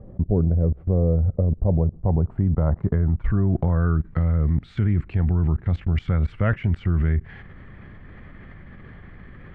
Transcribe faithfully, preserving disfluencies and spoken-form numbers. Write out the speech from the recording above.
important to have uh, uh, public public feedback, and through our um, City of Campbell River Customer Satisfaction Survey,